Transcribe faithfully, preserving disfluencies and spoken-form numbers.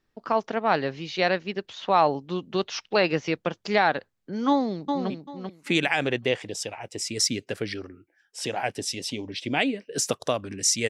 local de trabalho, a vigiar a vida pessoal do- de outros colegas e a partilhar num, num, num في العامل الداخلي الصراعات السياسية، التفجر الصراعات السياسية والاجتماعية، الاستقطاب السياسي